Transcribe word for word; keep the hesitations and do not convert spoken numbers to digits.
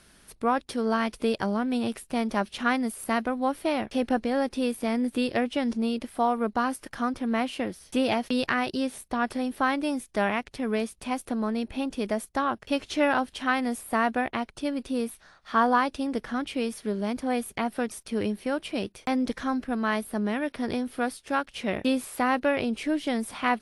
brought to light the alarming extent of China's cyber warfare capabilities and the urgent need for robust countermeasures. The F B I's startling findings. Director's testimony painted a stark picture of China's cyber activities, highlighting the country's relentless efforts to infiltrate and compromise American infrastructure. These cyber intrusions have